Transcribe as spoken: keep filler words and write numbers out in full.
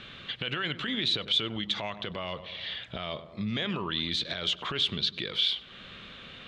Now, during the previous episode, we talked about uh, memories as Christmas gifts.